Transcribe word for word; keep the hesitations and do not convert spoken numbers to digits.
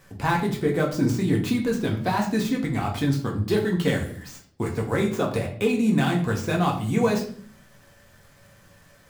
Package pickups and see your cheapest and fastest shipping options from different carriers, with the rates up to eighty-nine percent off U S